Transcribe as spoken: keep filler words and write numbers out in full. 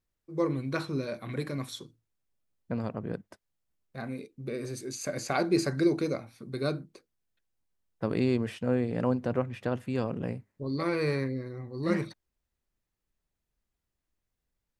اكبر من دخل امريكا نفسه. يا نهار ابيض. يعني ب- الس- ساعات بيسجلوا كده بجد. طب ايه، مش ناوي انا وانت نروح نشتغل فيها ولا ايه؟ والله والله